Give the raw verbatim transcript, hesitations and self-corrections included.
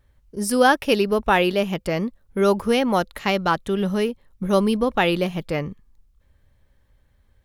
জুৱা খেলিব পাৰিলেহেঁতেন ৰঘুৱে মদ খাই বাতুল হৈ ভ্ৰমিব পাৰিলেহেঁতেন